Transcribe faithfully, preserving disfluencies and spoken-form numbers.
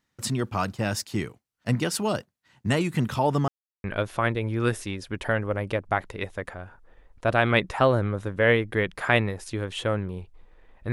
It's in your podcast queue. And guess what? Now you can call them of finding Ulysses returned when I get back to Ithaca, that I might tell him of the very great kindness you have shown me,